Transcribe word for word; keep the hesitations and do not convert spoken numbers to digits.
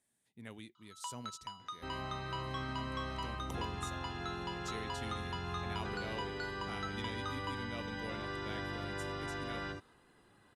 you know, we, we have so much talent here. Going to Cortland Sutton, Jerry Jeudy, and Albert O, and, uh, you know, even Melvin Gordon at the backfield. It's, it's, you know,